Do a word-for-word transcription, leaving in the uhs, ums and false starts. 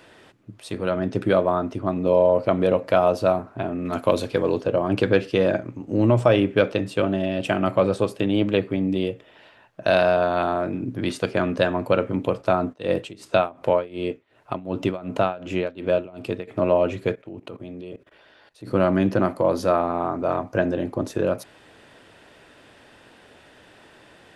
Sicuramente più avanti, quando cambierò casa, è una cosa che valuterò, anche perché uno fai più attenzione, cioè è una cosa sostenibile, quindi eh, visto che è un tema ancora più importante, ci sta, poi ha molti vantaggi a livello anche tecnologico e tutto, quindi sicuramente è una cosa da prendere in considerazione.